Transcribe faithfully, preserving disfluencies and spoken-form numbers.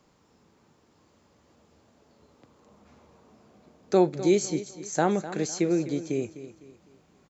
топ десять самых красивых детей